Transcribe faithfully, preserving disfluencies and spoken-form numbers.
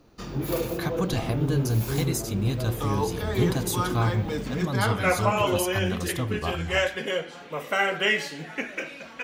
Kaputte Hemden sind prädestiniert dafür, sie im Winter zu tragen, wenn man sowieso etwas anderes darüber anhat.